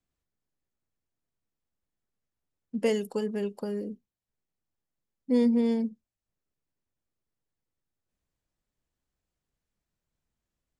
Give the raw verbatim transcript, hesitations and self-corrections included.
बिल्कुल बिल्कुल। हम्म हम्म।